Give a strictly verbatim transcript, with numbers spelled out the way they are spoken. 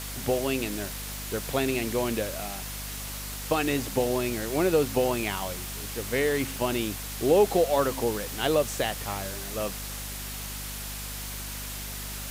bowling, and they're they're planning on going to uh, Fun Is Bowling or one of those bowling alleys. It's a very funny local article written. I love satire, and I love